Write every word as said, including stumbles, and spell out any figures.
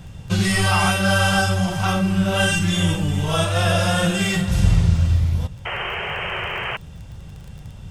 على محمد وآله